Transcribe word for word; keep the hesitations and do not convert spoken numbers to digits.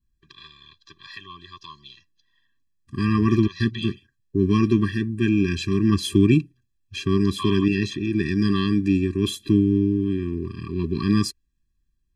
بتبقى حلوة وليها طعم يعني. انا برضو بحب إيه؟ وبرضو بحب الشاورما السوري. الشاورما السوري اه دي عيش ايه، لان انا عندي روستو وابو انس